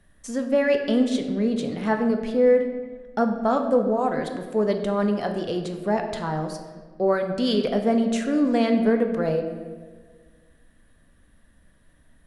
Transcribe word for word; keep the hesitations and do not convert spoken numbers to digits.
This is a very ancient region, having appeared above the waters before the dawning of the age of reptiles, or indeed of any true land vertebrate.